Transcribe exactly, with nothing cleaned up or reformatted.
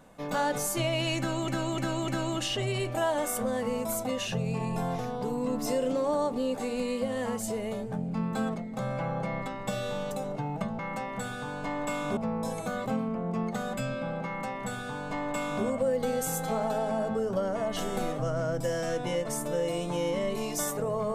От всей души прославить спеши дуб, зерновник и ясень. Дуба листва была жива до бегства и не из строя.